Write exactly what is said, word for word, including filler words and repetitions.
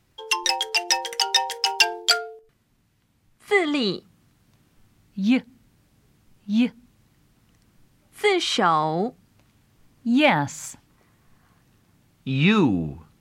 自立 y y 自首 yes you